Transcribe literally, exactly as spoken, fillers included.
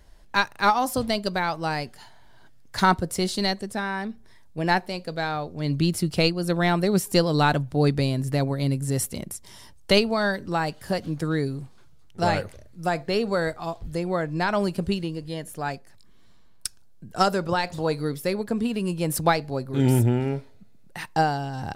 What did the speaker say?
I, I also think about like competition at the time. When I think about when B two K was around, there was still a lot of boy bands that were in existence. They weren't like cutting through, like right. like they were. Uh, they were not only competing against like other black boy groups, they were competing against white boy groups. Mm-hmm. Uh,